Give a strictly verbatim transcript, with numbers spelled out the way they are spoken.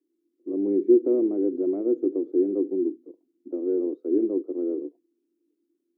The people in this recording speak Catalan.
La munició estava emmagatzemada sota el seient del conductor, darrere el seient del carregador.